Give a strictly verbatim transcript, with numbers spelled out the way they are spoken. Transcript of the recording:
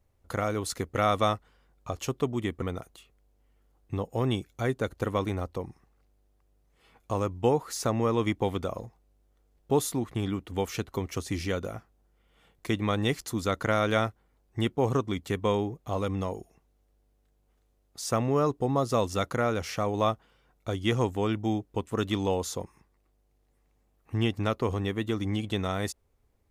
kráľovské práva a čo to bude znamenať. No oni aj tak trvali na tom. Ale Boh Samuelovi povedal: Posluchni ľud vo všetkom, čo si žiada. Keď ma nechcú za kráľa, nepohrdli tebou, ale mnou. Samuel pomazal za kráľa Šaula a jeho voľbu potvrdil lósom. Hneď na toho nevedeli nikde nájsť,